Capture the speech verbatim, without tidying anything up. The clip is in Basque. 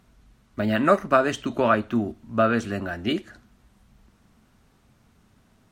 Baina nork babestuko gaitu babesleengandik?